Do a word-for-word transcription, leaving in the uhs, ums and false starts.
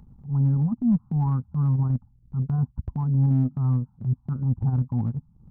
when you're looking for sort of like the best plugin of a certain category,